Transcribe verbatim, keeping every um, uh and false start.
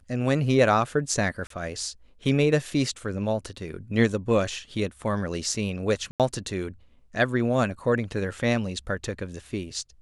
And when he had offered sacrifice, he made a feast for the multitude, near the bush he had formerly seen, which multitude, every one according to their families, partook of the feast.